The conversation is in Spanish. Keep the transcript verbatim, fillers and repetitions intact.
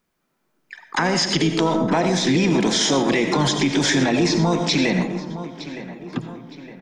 Ha escrito varios libros sobre constitucionalismo chileno.